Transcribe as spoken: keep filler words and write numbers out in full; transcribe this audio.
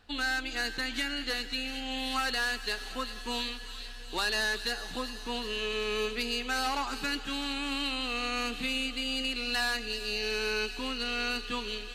مئة جلدة ولا تأخذكم ولا تأخذكم بهما رأفة في دين الله إن كنتم